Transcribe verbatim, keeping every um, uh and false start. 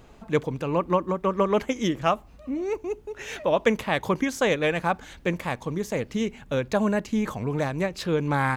เดี๋ยวผมจะลดลดลดลดลดลดให้อีกครับบอกว่าเป็นแขกคนพิเศษเลยนะครับเป็นแขกคนพิเศษที่เจ้าหน้าที่ของโรงแรมเนี่ยเชิญมา